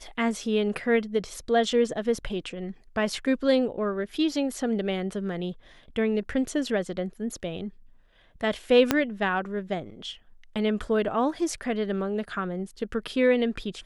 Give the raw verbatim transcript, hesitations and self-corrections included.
as he incurred the displeasures of his patron by scrupling or refusing some demands of money during the prince's residence in Spain, that favourite vowed revenge, and employed all his credit among the commons to procure an impeachment